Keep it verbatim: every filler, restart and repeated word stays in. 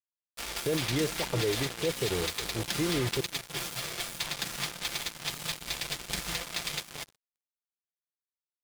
tamedyazt taqbaylit tafrut d tin yet